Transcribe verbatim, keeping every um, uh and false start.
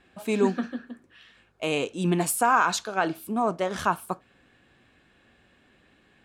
אפילו. היא מנסה אשכרה לפנות דרך ההפקה.